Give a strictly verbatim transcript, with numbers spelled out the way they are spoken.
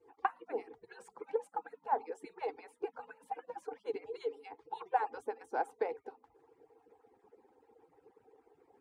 Al ver los crueles comentarios y memes que comenzaron a surgir en línea, burlándose de su aspecto.